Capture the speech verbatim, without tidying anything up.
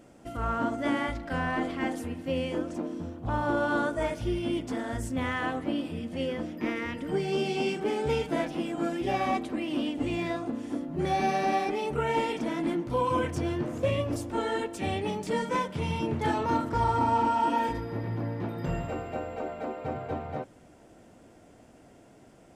All that God has revealed, all that he does now reveal, and we believe that he will yet reveal many great and important things pertaining to the kingdom of God.